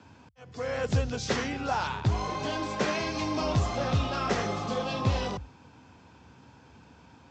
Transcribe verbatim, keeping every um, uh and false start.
Prayers in the street light. Been staying most of the night.